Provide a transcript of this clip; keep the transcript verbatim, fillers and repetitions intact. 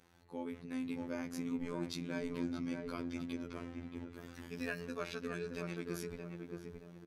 Covid nineteen vaccine ഉപയോഗിച്ചില്ല എങ്കിൽ നമ്മെ കാത്തിരിക്കുന്നത് ഇത് രണ്ട് വർഷത്തിനുള്ളിൽ തന്നെ വികസിക്കും.